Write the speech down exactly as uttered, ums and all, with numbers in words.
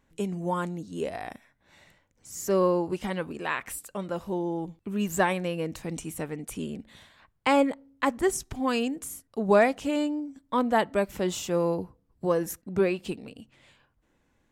in one year. So we kind of relaxed on the whole resigning in twenty seventeen. And at this point, working on that breakfast show was breaking me.